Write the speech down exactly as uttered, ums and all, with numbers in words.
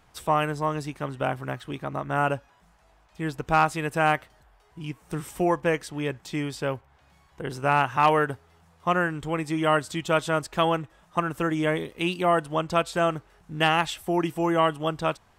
It's fine as long as he comes back for next week. I'm not mad. Here's the passing attack. He threw four picks. We had two, so there's that. Howard, one hundred twenty-two yards, two touchdowns. Cohen, one hundred thirty-eight yards, one touchdown. Nash, forty-four yards, one touch.